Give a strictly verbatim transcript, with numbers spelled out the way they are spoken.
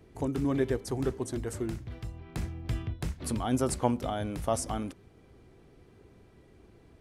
Konnte nur nicht zu hundert Prozent erfüllen. Zum Einsatz kommt ein Fass an